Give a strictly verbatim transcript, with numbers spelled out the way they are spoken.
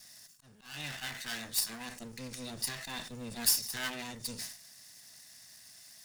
Bioarchives are at the Biblioteca Universitaria di